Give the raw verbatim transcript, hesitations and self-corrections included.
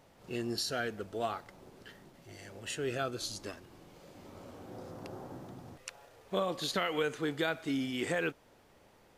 inside the block. And we'll show you how this is done. Well, to start with, we've got the head of